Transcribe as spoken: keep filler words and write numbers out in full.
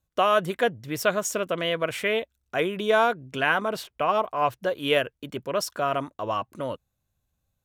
सप्ताधिकद्विसहस्रतमे वर्षे idea ग्लामर् star of the year इति पुरस्कारम् अवाप्नोत्।